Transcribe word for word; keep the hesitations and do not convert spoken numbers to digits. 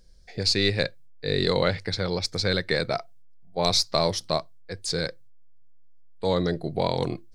ja siihen ei ole ehkä sellaista selkeää vastausta, että se toimenkuva on